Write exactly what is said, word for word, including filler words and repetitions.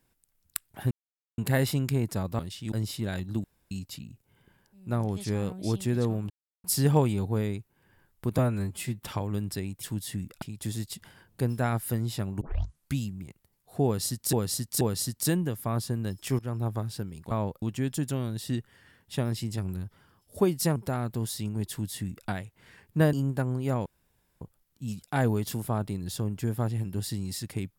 很很开心可以找到恩熙来录一集。嗯、那我觉得，我觉得我们之后也会不断的去讨论这一出去，就是跟大家分享，避免或者是或者是或者是真的发生的，就让它发生没关系。我觉得最重要的是，像恩熙讲的，会这样，大家都是因为出自于爱。那应当要以爱为出发点的时候，你就会发现很多事情是可以